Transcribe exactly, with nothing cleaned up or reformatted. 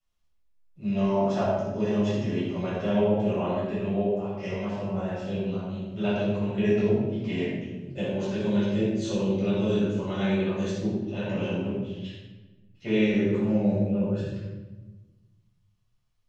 No, o sea, tú puedes ir a un sitio y comerte algo, pero realmente luego a que haya una forma de hacer una- un plato en concreto y que te guste comerte solo un plato de la forma en la que lo haces tú, ¿sabes? Por ejemplo, que, ¿cómo, cómo lo ves esto?